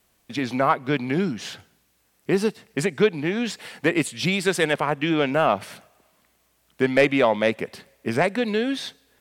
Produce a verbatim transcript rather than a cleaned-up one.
is not good news, is it? Is it good news that it's Jesus and if I do enough, then maybe I'll make it? Is that good news?